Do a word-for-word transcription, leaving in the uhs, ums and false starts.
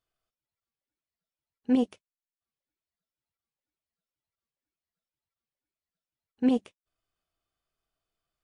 Mick. Mick.